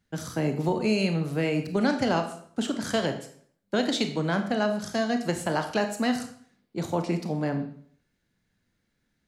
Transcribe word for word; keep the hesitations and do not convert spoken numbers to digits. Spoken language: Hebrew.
גבוהים, והתבוננת אליו פשוט אחרת. ברגע שהתבוננת אליו אחרת וסלחת לעצמך, יכולת להתרומם.